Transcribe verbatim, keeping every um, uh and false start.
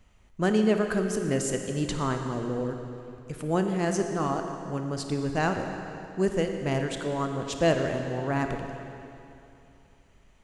Money never comes amiss at any time, my lord. If one has it not, one must do without it. With it, matters go on much better and more rapidly.